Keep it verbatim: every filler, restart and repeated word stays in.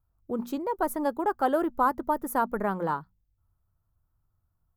உன் சின்ன பசங்க கூட கலோரி பாத்து பாத்து சாப்பிடுறாங்களா?